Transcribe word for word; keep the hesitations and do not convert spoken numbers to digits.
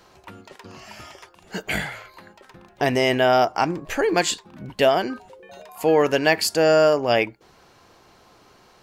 And then uh, I'm pretty much done for the next, uh, like,